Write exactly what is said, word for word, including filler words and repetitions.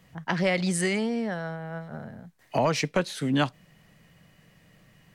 à réaliser euh... Oh, j'ai pas de souvenir